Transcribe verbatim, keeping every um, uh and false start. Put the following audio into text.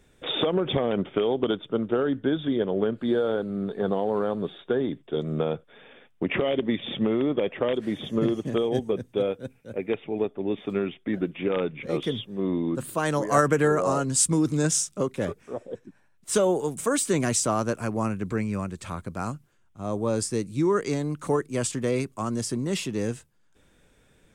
Summertime, Phil, but it's been very busy in Olympia and, and all around the state. And uh, we try to be smooth. I try to be smooth, Phil, but uh, I guess we'll let the listeners be the judge how can, smooth. The final arbiter on smoothness. Okay. Right. So first thing I saw that I wanted to bring you on to talk about uh, was that you were in court yesterday on this initiative